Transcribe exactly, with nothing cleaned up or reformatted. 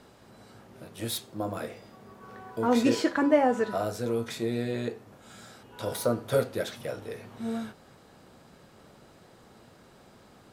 жүсіп мамай. Ал киши кандай азыр? Азыр о киши тоқсан төрт жашка келди.